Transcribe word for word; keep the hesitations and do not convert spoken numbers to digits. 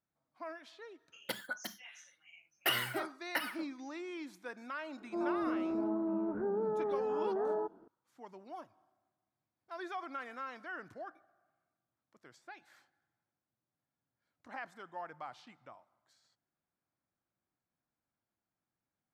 one hundred sheep. And then he leaves the ninety-nine to go look for the one. Now, these other ninety-nine, they're important, but they're safe. Perhaps they're guarded by sheepdogs.